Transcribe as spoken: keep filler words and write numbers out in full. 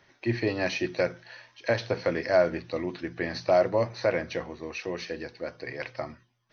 Kifényesített, s estefelé elvitt a lutri pénztárba, szerencsehozó sorsjegyet vett értem.